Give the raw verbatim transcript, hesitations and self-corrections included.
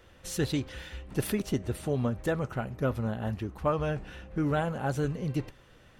City defeated the former Democrat Governor Andrew Cuomo, who ran as an independent.